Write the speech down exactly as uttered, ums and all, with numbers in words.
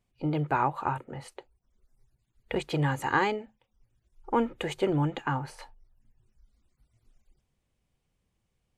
in den Bauch atmest. Durch die Nase ein und durch den Mund aus.